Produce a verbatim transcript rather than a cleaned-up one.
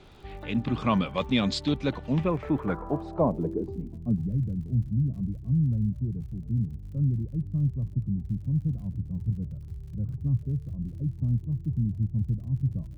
En programme wat nie aanstootlik, onwelvoeglik of skadelik is nie. As jy dink ons nie aan die aanlyn kode voldoen nie, kan jy die Uitsaai-Klagtekommissie van Suid-Afrika verwittig. Rig klagtes aan die Uitsaai-Klagtekommissie van Suid-Afrika